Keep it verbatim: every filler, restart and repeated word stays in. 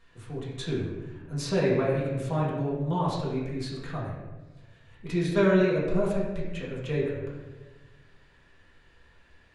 forty-two, and say where he can find a more masterly piece of cunning. It is verily a perfect picture of Jacob.